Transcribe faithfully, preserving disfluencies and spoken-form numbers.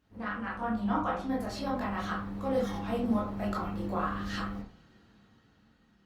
ณณตอนนี้เนาะก่อนที่มันจะเชื่อมกันนะคะก็เลยขอให้งดไปก่อนดีกว่าค่ะ